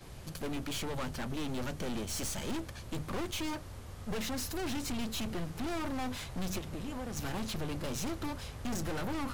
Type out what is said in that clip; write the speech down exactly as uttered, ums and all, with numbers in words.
жертвами пищевого отравления в отеле «Сисаид» и прочее, большинство жителей Чиппен-Плёрна нетерпеливо разворачивали газету и с головой